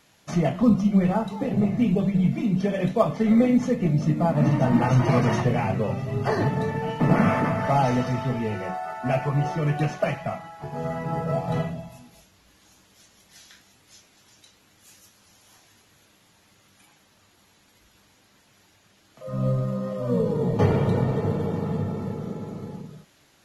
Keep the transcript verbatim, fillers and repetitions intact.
Continuerà permettendovi di vincere le forze immense che vi separano dall'antro desperato. Vai, avventuriere, la tua missione ti aspetta.